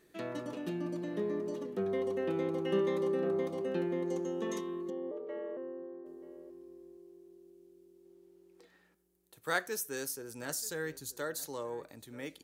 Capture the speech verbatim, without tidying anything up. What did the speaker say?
To practice this, it is necessary to start slow and to make